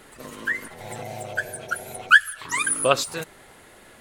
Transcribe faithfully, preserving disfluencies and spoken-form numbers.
Bustin'.